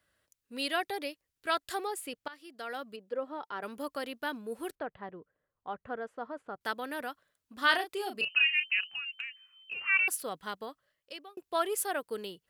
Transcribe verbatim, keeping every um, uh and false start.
ମିରଟରେ ପ୍ରଥମ ସିପାହୀ ଦଳ ବିଦ୍ରୋହ ଆରମ୍ଭ କରିବା ମୁହୂର୍ତ୍ତଠାରୁ ଅଠରଶହ ସତାବନର ଭାରତୀୟ ବିପ୍ଳବୀ ନେତୃତ୍ୱରେ ଉଗ୍ର ସ୍ୱଭାବ ଏବଂ ପରିସରକୁ ନେଇ